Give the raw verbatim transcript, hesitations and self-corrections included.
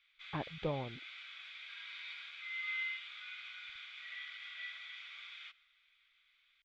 at dawn.